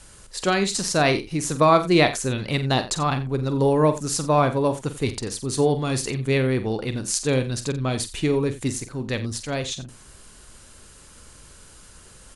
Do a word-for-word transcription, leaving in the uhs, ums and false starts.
Strange to say, he survived the accident in that time when the law of the survival of the fittest was almost invariable in its sternest and most purely physical demonstration.